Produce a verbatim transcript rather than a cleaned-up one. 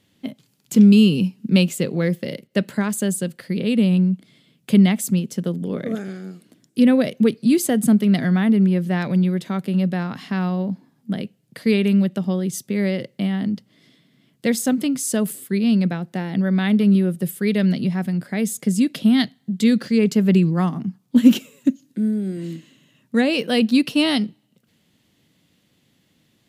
to me, makes it worth it. The process of creating connects me to the Lord. Wow. You know what, what you said something that reminded me of that when you were talking about how like creating with the Holy Spirit, and there's something so freeing about that and reminding you of the freedom that you have in Christ, because you can't do creativity wrong. Like, mm. right? Like you can't,